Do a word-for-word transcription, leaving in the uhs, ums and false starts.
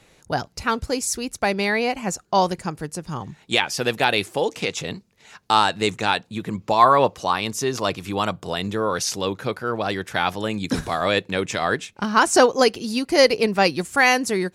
Well, TownePlace Suites by Marriott has all the comforts of home. Yeah, so they've got a full kitchen. Uh, they've got, you can borrow appliances, like if you want a blender or a slow cooker while you're traveling, you can borrow it, no charge. Uh-huh. So like you could invite your friends or your